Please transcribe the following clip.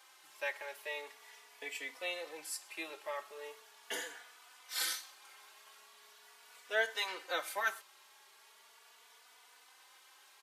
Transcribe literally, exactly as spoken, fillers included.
that kind of thing. Make sure you clean it and peel it properly. Third thing, uh, fourth